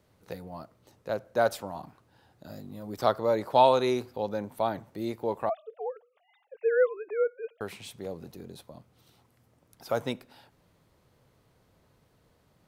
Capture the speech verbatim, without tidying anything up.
they want. That, that's wrong. Uh, you know, we talk about equality, well then fine, be equal across the board. If they're able to do it, this person should be able to do it as well. So I think